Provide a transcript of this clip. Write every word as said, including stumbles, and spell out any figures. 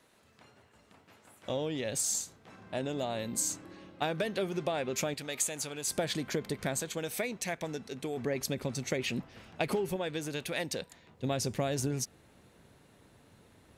Oh yes, an alliance. I bent over the Bible, trying to make sense of an especially cryptic passage, when a faint tap on the door breaks my concentration. I called for my visitor to enter. To my surprise, little...